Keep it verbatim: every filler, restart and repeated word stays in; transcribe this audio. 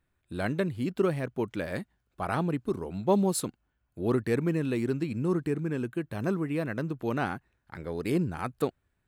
London Heathrow ஏர்போர்ட்ல பராமரிப்பு ரொம்ப மோசம். ஒரு டெர்மினல்ல இருந்து இன்னொரு டெர்மினலுக்கு டனல் வழியா நடந்து போனா அங்க ஒரே நாத்தம்.